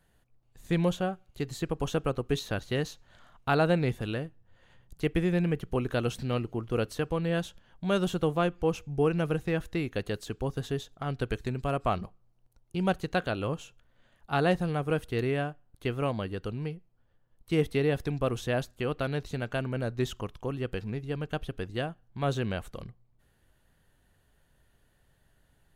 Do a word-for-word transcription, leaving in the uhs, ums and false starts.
Θύμωσα και της είπα πως έπρεπε να το πει στις αρχές, αλλά δεν ήθελε, και επειδή δεν είμαι και πολύ καλός στην όλη κουλτούρα της Ιαπωνίας, μου έδωσε το vibe πως μπορεί να βρεθεί αυτή η κακιά της υπόθεσης αν το επεκτείνει παραπάνω. Είμαι αρκετά καλός, αλλά ήθελα να βρω ευκαιρία και βρώμα για τον μη, και η ευκαιρία αυτή μου παρουσιάστηκε όταν έτυχε να κάνουμε ένα Discord call για παιχνίδια με κάποια παιδιά μαζί με αυτόν.